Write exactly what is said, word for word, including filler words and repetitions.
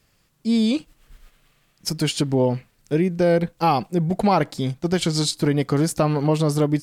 I co tu jeszcze było? Reader, a, bookmarki, to też jest rzecz, z której nie korzystam, można zrobić